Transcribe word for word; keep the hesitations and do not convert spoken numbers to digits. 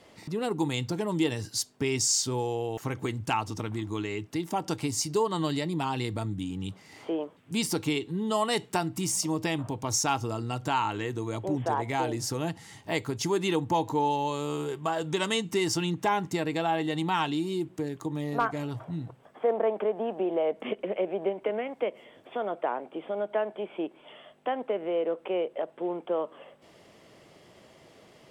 di un argomento che non viene spesso frequentato, tra virgolette, il fatto che si donano gli animali ai bambini. Sì. Visto che non è tantissimo tempo passato dal Natale, dove appunto Infatti. i regali sono... Eh, ecco, ci vuoi dire un poco, eh, ma veramente sono in tanti a regalare gli animali per, come ma regalo? Mm. Sembra incredibile, evidentemente sono tanti, sono tanti sì. Tant'è vero che appunto